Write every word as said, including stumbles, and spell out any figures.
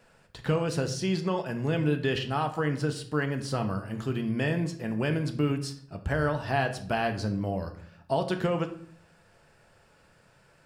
Tecovas has seasonal and limited edition offerings this spring and summer, including men's and women's boots, apparel, hats, bags, and more. All Tecovas...